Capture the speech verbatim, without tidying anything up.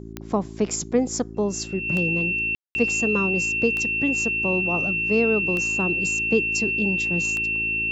For fixed principal's repayment, fixed amount is paid to principal while a variable sum is paid to interest.